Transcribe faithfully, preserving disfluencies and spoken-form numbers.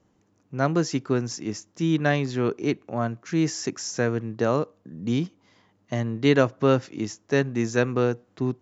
number sequence is T nine zero eight one three six seven D and date of birth is ten December two